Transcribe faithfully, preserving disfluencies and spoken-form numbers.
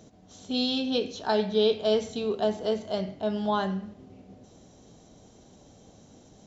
C H I J S U S S and M one